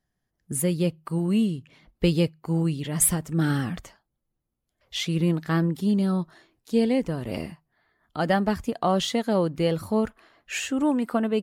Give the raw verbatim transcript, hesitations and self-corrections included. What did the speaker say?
ز یک گویی به یک گوی رسد مرد. شیرین غمگینه و گله داره. آدم وقتی عاشقه و دلخور شروع میکنه به